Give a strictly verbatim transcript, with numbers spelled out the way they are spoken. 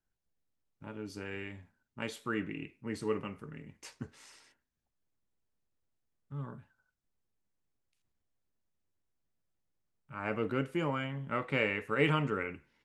That is a nice freebie. At least it would have been for me. All right. I have a good feeling. Okay, for eight hundred.